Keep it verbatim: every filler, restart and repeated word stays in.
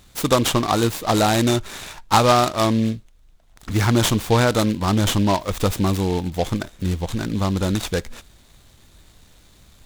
du dann schon alles alleine, aber ähm, wir haben ja schon vorher, dann waren wir schon mal öfters mal so Wochenenden, nee, Wochenenden waren wir da nicht weg.